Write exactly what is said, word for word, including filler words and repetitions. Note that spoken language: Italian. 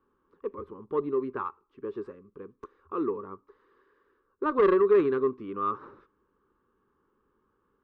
E poi insomma un po' di novità ci piace sempre. Allora, la guerra in Ucraina continua.